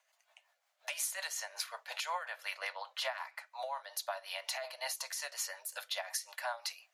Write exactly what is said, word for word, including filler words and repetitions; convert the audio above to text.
These citizens were pejoratively labeled Jack, Mormons by the antagonistic citizens of Jackson County.